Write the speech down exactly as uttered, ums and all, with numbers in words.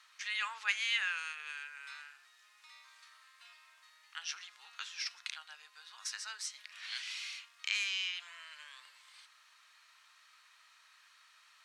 Je lui ai envoyé euh, un joli mot parce que je trouve qu'il en avait besoin, c'est ça aussi. Mmh. Et